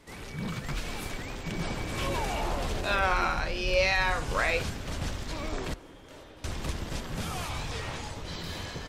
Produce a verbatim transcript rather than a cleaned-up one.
Uh, yeah, right.